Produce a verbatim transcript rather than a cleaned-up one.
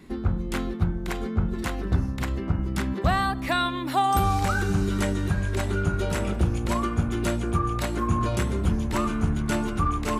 Welcome home.